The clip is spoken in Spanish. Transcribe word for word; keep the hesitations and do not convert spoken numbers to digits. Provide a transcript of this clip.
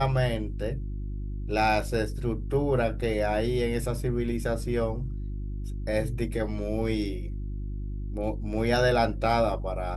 las estructuras que hay en esa civilización es de que muy, muy, muy adelantada para